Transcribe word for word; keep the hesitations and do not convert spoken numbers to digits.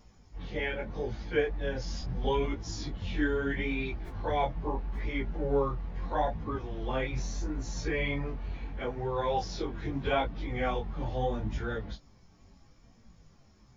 mechanical fitness, load security, proper paperwork, proper licensing, and we're also conducting alcohol and drugs